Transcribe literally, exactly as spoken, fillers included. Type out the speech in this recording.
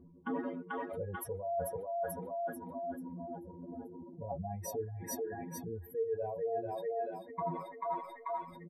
but it's a lot, it's a lot, it's a lot, it's a lot, it's a lot, a lot nicer, nicer, nicer, faded out, faded out, faded out.